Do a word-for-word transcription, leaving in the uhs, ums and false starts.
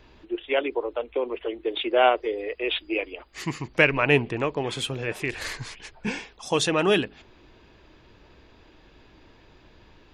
industrial y por lo tanto nuestra intensidad eh, es diaria. Permanente, ¿no? Como se suele decir. José Manuel,